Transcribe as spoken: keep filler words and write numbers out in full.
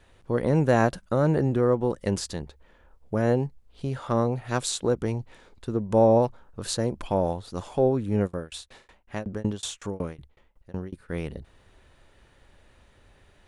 For in that unendurable instant, when he hung half-slipping to the ball of Saint Paul's, the whole universe had been destroyed and recreated.